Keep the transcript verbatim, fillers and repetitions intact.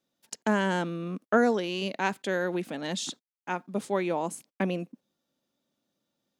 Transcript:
um, early after we finished, uh, before you all, I mean,